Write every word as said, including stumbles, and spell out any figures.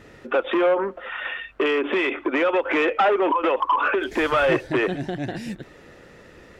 Eh, sí, digamos que algo conozco el tema este.